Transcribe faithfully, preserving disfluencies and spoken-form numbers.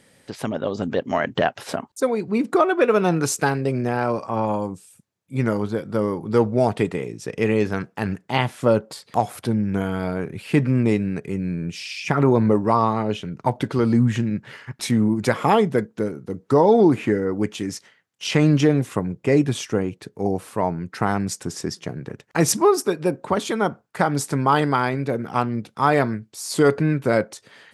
to some of those in a bit more depth. So, so we we've got a bit of an understanding now of, you know, the the, the what it is. It is an, an effort, often uh, hidden in in shadow and mirage and optical illusion, to to hide the, the the goal here, which is changing from gay to straight or from trans to cisgendered. I suppose that the question that comes to my mind, and and I am certain that